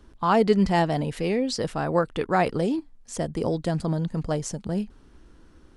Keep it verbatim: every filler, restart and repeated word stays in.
"I didn't have any fears if I worked it rightly," said the old gentleman complacently.